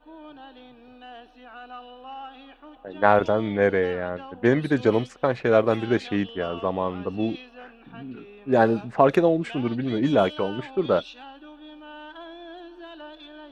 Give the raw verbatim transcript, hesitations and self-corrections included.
Yani nereden nereye yani. Benim bir de canımı sıkan şeylerden biri de şeydi ya zamanında bu, yani fark eden olmuş mudur bilmiyorum. İlla ki olmuştur da.